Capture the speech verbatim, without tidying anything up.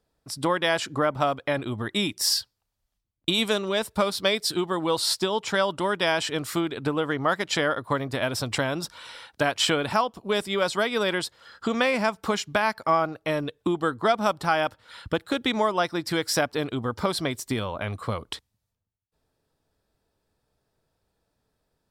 It's DoorDash, Grubhub, and Uber Eats. Even with Postmates, Uber will still trail DoorDash in food delivery market share, according to Edison Trends. That should help with U S regulators who may have pushed back on an Uber Grubhub tie-up, but could be more likely to accept an Uber Postmates deal, end quote.